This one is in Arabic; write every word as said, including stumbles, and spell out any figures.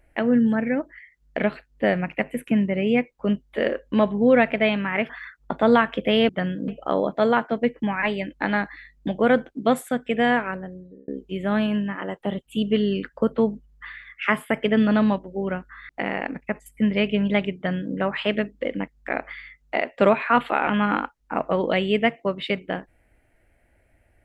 أول مرة رحت مكتبة اسكندرية كنت مبهورة كده، يعني معرفة أطلع كتاب ده أو أطلع توبيك معين. أنا مجرد بصة كده على الديزاين، على ترتيب الكتب، حاسة كده إن أنا مبهورة. آه، مكتبة اسكندرية جميلة جدا، لو حابب إنك آه، تروحها فأنا أؤيدك وبشدة.